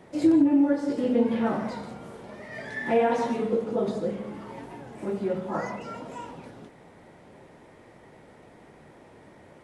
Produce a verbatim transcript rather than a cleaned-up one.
Too numerous to even count. I ask you to look closely with your heart.